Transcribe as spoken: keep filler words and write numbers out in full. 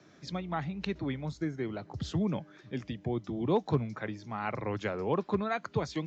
misma imagen que tuvimos desde Black Ops uno, el tipo duro, con un carisma arrollador, con una actuación